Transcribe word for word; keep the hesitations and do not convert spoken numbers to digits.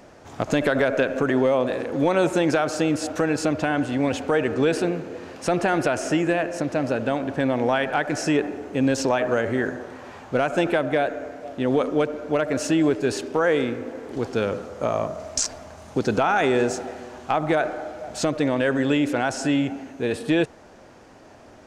I think I got that pretty well. One of the things I've seen printed sometimes, you want to spray to glisten. Sometimes I see that, sometimes I don't, depending on the light. I can see it in this light right here. But I think I've got, you know, what, what, what I can see with this spray, with the, uh, with the dye is, I've got something on every leaf, and I see that it's just